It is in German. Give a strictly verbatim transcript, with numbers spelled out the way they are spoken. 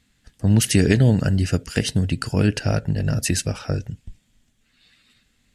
Man muss die Erinnerung an die Verbrechen und die Gräueltaten der Nazis wachhalten.